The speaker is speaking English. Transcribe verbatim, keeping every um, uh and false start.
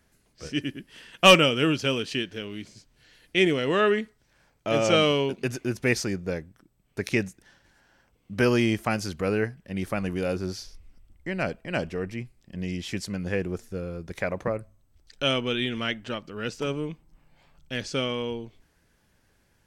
But. Oh no, there was hella shit till we. Anyway, where are we? And um, so it's it's basically the the kids. Billy finds his brother, and he finally realizes you're not you're not Georgie, and he shoots him in the head with the the cattle prod. Uh, but you know, Mike dropped the rest of them, and so